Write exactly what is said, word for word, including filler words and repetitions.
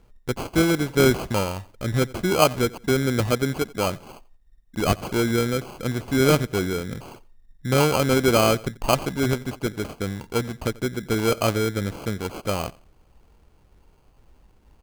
but still it is very small, and has two objects spinning in the heavens at once, the axial Uranus and the theoretical Uranus. No unaided eye could possibly have distinguished them or detected that they were other than a single star.